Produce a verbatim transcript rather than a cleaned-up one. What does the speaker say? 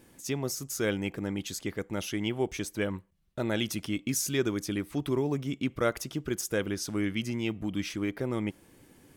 Тема социально-экономических отношений в обществе. Аналитики, исследователи, футурологи и практики представили свое видение будущего экономики.